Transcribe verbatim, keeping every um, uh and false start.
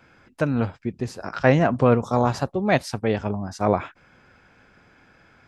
Ten loh Betis kayaknya baru kalah satu match apa ya kalau nggak salah.